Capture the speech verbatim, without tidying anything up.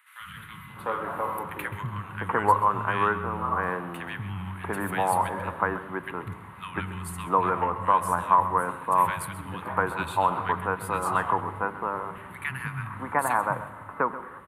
So the couple can, it can work on algorithm and can be more interface with the with low level stuff like hardware stuff, interface with on the processor, microprocessor. We kind of have that. So